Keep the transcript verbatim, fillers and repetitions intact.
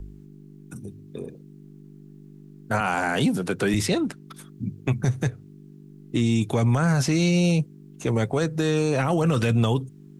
Ay, no te estoy diciendo. Y cuál más así que me acuerde. Ah, bueno, Death Note.